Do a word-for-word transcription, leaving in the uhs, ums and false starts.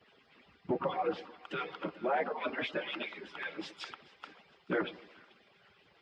because the, the lack of understanding exists. There's